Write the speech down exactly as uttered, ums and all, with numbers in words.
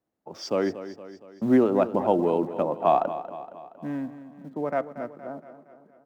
So really, like, my whole world fell apart. Mm. So what happened after that?